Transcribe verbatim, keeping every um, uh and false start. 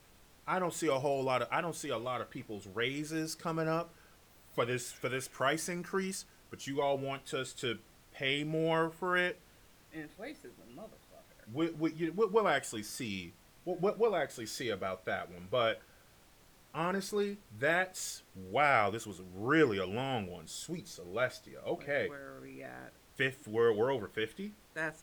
I don't see a whole lot of I don't see a lot of people's raises coming up for this for this price increase, but you all want us to pay more for it. Inflation's a motherfucker. We, we, you, we'll actually see. We'll, we'll actually see about that one. But honestly, that's wow. This was really a long one. Sweet Celestia. Okay. Where are we at? Fifth. We're we're over fifty. That's